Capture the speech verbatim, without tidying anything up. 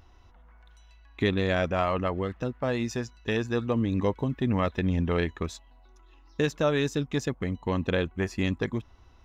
que le ha dado la vuelta al país desde el domingo, continúa teniendo ecos. Esta vez el que se fue en contra del presidente Gustavo